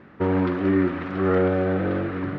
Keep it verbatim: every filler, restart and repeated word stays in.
Holy bread.